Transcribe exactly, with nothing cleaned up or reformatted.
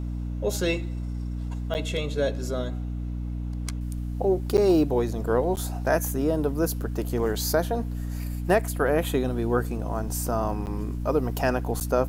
We'll see. Might change that design. Okay, boys and girls, that's the end of this particular session. Next, we're actually going to be working on some other mechanical stuff,